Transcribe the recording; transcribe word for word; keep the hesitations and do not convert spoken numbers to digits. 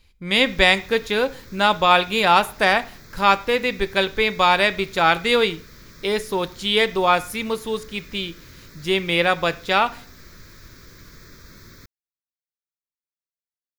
में बैंक च नाबालगें आस्तै खाते दे विकल्पें बारै बिचारदे होई एह् सोचियै दुआसी मसूस कीती जे मेरा बच्चा